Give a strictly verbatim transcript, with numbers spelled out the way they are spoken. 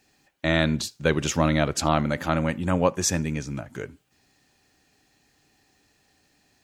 and they were just running out of time, and they kind of went, you know what, this ending isn't that good.